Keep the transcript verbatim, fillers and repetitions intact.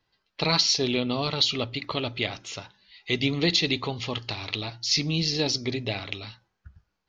Trasse Eleonora sulla piccola piazza, ed invece di confortarla si mise a sgridarla.